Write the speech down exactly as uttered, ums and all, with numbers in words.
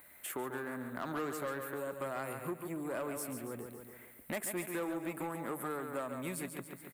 shorter, and I'm really sorry for that, but I hope you at least enjoyed it. Next week, though, we'll be going over the music